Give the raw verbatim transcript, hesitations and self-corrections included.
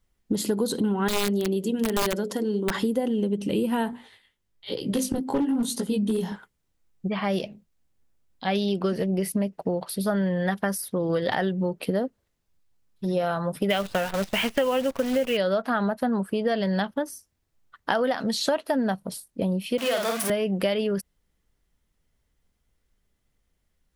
مش لجزء معين. يعني دي من الرياضات الوحيدة اللي بتلاقيها جسمك كله مستفيد بيها. دي حقيقة. اي جزء في جسمك وخصوصا النفس والقلب وكده هي مفيدة اوي بصراحة. بس بحس برضه كل الرياضات عامة مفيدة للنفس، او لا مش شرط النفس، يعني في رياضات زي الجري